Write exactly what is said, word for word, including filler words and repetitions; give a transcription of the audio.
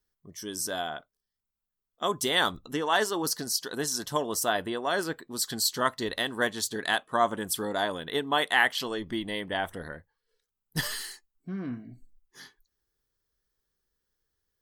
which was, uh, oh, damn. The ELIZA was constructed, this is a total aside, the ELIZA was constructed and registered at Providence, Rhode Island. It might actually be named after her. hmm.